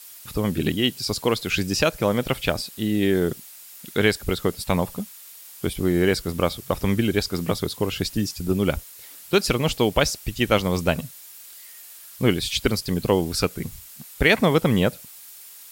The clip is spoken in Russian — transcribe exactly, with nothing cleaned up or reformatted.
автомобиля, едете со скоростью шестьдесят километров в час, и резко происходит остановка, то есть вы резко сбрасываете, автомобиль резко сбрасывает скорость шестьдесят до нуля, то это все равно, что упасть с пятиэтажного здания. Ну или с четырнадцатиметровой высоты. Приятного в этом нет.